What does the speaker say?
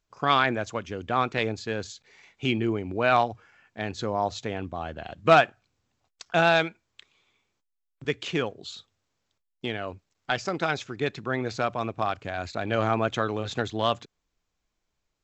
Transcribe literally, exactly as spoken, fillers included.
crime. That's what Joe Dante insists. He knew him well, and so I'll stand by that. But um, the kills, you know, I sometimes forget to bring this up on the podcast. I know how much our listeners loved